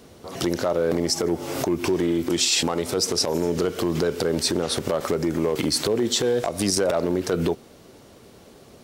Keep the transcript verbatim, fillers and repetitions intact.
prin care Ministerul Culturii își manifestă sau nu dreptul de preemțiune asupra clădirilor istorice, avize anumite documente